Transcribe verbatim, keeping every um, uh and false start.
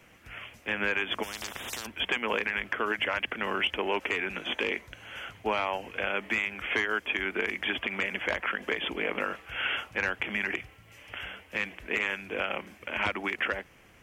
and that is going to st- stimulate and encourage entrepreneurs to locate in the state while uh, being fair to the existing manufacturing base that we have in our in our community. And and um, how do we attract